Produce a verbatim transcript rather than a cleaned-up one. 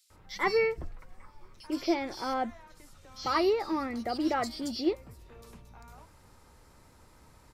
Ever, you can uh, buy it on w dot g g.